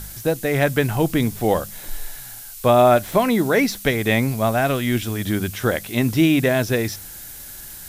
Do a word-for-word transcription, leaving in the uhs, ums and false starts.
that they had been hoping for. But phony race baiting, well, that'll usually do the trick. Indeed, as a